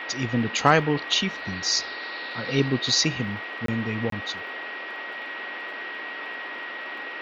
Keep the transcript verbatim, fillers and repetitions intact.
Even the tribal chieftains are able to see him when they want to.